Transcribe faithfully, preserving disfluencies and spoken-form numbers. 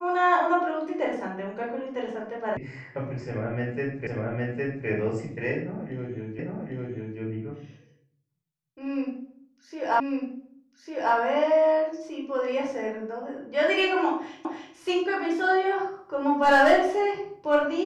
Una una pregunta interesante, un cálculo interesante para Aproximadamente entre aproximadamente entre dos y tres, ¿no? Yo yo yo ¿no? Yo yo yo digo. Mm, sí, a mm, sí, a ver, sí, podría ser dos yo diría como cinco episodios como para verse por día.